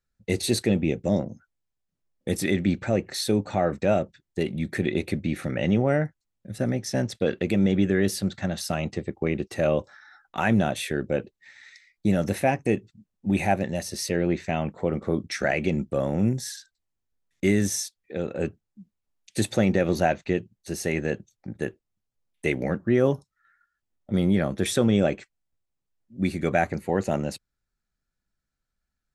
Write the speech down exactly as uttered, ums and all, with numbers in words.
it's just going to be a bone. It's it'd be probably so carved up that you could it could be from anywhere, if that makes sense. But again, maybe there is some kind of scientific way to tell. I'm not sure, but you know, the fact that we haven't necessarily found quote unquote dragon bones is a, a just playing devil's advocate to say that that they weren't real. I mean, you know, there's so many, like, we could go back and forth on this.